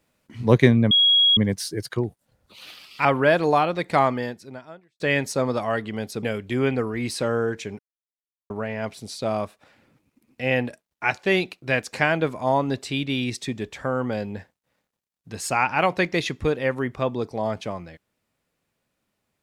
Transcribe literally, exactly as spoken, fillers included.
looking. I mean, it's it's cool. I read a lot of the comments, and I understand some of the arguments of, you know, doing the research and ramps and stuff. And I think that's kind of on the T Ds to determine the size. I don't think they should put every public launch on there.